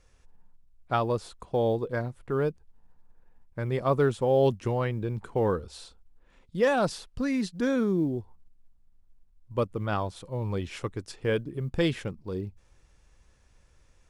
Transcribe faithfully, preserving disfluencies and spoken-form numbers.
Alice called after it, and the others all joined in chorus. "Yes, please do!" But the mouse only shook its head impatiently.